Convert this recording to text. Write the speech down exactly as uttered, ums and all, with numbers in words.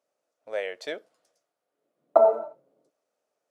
Layer two.